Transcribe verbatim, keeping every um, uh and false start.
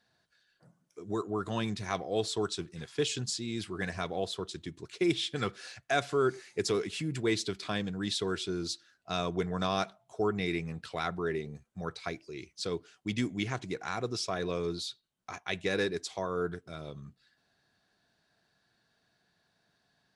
we're, we're going to have all sorts of inefficiencies. We're going to have all sorts of duplication of effort. It's a huge waste of time and resources uh, when we're not coordinating and collaborating more tightly. So we do, we have to get out of the silos. I, I get it. It's hard. Um,